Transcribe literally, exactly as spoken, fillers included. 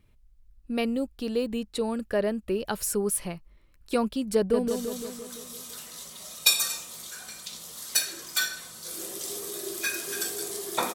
ਮੈਨੂੰ ਕਿਲ੍ਹੇ ਦੀ ਚੋਣ ਕਰਨ 'ਤੇ ਅਫ਼ਸੋਸ ਹੈ ਕਿਉਂਕਿ ਜਦੋਂ ਮੈਂ